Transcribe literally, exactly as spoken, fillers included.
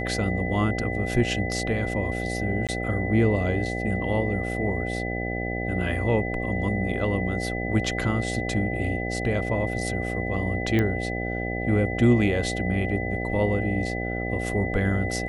attacks on the want of efficient staff officers are realized in all their force, and I hope among the elements which constitute a staff officer for volunteers, you have duly estimated the qualities of forbearance